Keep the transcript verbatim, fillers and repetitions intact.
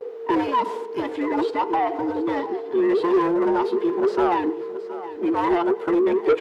If, if you're going to step back a little bit, you're going to see what else people are saying. You might have a pretty big picture.